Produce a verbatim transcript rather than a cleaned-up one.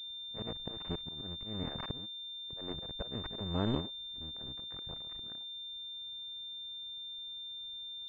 El estoicismo mantiene así la libertad del ser humano en tanto que sea racional.